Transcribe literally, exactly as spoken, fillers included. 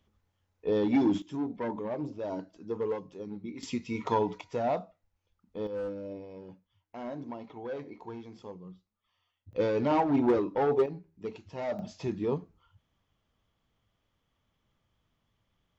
uh, use two programs that developed in B S U T called Kitab uh, and microwave equation solvers. Uh, now we will open the Kitab Studio.